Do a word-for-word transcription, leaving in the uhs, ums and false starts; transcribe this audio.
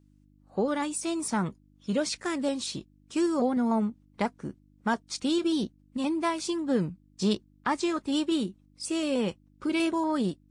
蓬莱仙山、広鹿電子、旧大野音、楽、マッチ ティーブイ、年代新聞、ジ、アジオ ティーブイ、西英、プレイボーイ、